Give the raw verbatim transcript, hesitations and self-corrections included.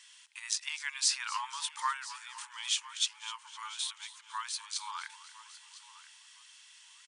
In his eagerness, he had almost parted with the information which he now proposed to make the price of his life.